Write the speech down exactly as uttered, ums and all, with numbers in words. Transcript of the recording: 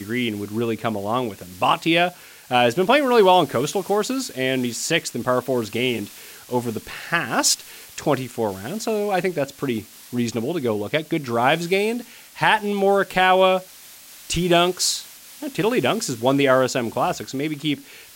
degree and would really come along with him. Bhatia uh, has been playing really well on coastal courses, and he's sixth in par fours gained over the past twenty-four rounds, so I think that's pretty reasonable to go look at. Good drives gained. Hatton, Morikawa, T-Dunks. Tiddly Dunks has won the R S M Classic, so maybe keep